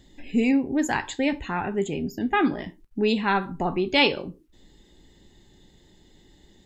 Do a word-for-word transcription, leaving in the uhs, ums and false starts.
who was actually a part of the Jameson family. We have Bobby Dale.